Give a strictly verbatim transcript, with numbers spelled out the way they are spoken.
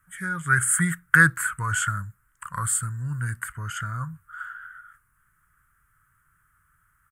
که رفیقت باشم، آسمونت باشم.